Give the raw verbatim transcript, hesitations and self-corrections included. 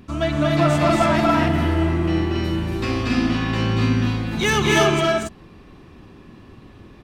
Make no fuss, fuss, fight, fight. You, you.